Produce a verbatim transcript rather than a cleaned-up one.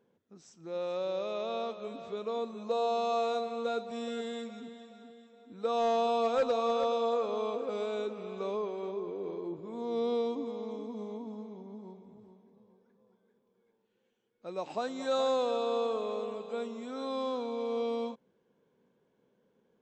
استغفر الله الذي لا إله إلا هو الحي القيوم